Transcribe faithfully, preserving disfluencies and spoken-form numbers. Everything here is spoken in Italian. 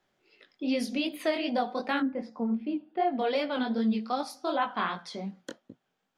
Gli svizzeri, dopo tante sconfitte, volevano ad ogni costo la pace.